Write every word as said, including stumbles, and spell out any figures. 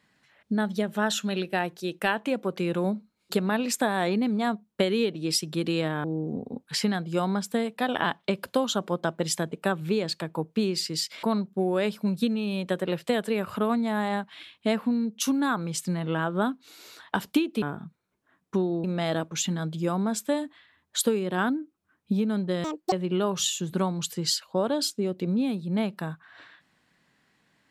Να διαβάσουμε λιγάκι κάτι από τη Ρου. Και μάλιστα είναι μια περίεργη συγκυρία που συναντιόμαστε. Καλά, εκτός από τα περιστατικά βίας, κακοποίησης που έχουν γίνει τα τελευταία τρία χρόνια, έχουν τσουνάμι στην Ελλάδα. Αυτή τη που, ημέρα που συναντιόμαστε, στο Ιράν γίνονται δηλώσεις στους δρόμους της χώρας, διότι μια γυναίκα